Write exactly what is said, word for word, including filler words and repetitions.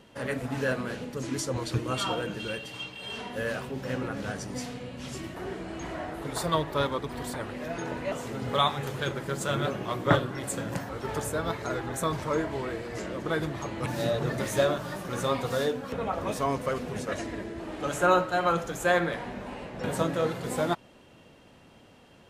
حاجات جديده الطب لسه ما وصلناش لغايه دلوقتي. اخوك ايمن عبد العزيز. كل سنه وانت طيب يا دكتور سامح. كل عام وانت بخير دكتور سامح، عقبال مية سنه. دكتور سامح كل سنه وانت طيب وربنا يديم محبه. دكتور سامح كل سنه وانت طيب. كل سنه وانت طيب دكتور سامح. كل سنه وانت طيب يا دكتور سامح. كل سنه وانت طيب يا دكتور سامح.